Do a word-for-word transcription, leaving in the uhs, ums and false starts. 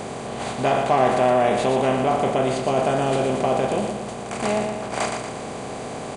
That part, alright. So we're going to block the body spot and all of them part at all? Yeah.